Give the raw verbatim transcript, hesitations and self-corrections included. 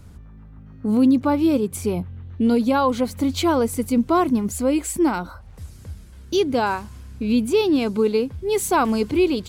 Вы не поверите, но я уже встречалась с этим парнем в своих снах. И да, видения были не самые приличные.